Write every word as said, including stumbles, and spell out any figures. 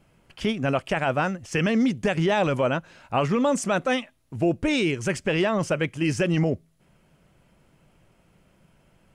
dans leur caravane, s'est même mis derrière le volant. Alors, je vous demande ce matin vos pires expériences avec les animaux.